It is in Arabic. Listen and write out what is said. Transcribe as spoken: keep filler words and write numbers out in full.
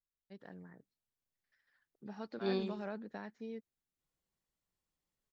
اتقل معايا. بحط بقى امم. البهارات بتاعتي.